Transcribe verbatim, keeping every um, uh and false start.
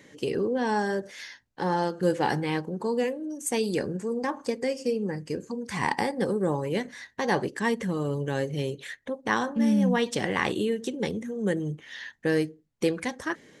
kiểu ờ, ờ, người vợ nào cũng cố gắng xây dựng vun đắp cho tới khi mà kiểu không thể nữa rồi á, bắt đầu bị coi thường rồi thì lúc đó Ừ. mới quay trở lại yêu chính bản thân mình, rồi tìm cách thoát